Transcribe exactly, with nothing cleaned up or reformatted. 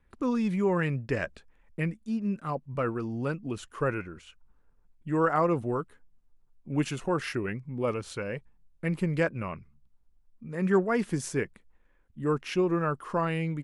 Believe you are in debt and eaten out by relentless creditors. You are out of work, which is horseshoeing, let us say, and can get none. And your wife is sick. Your children are crying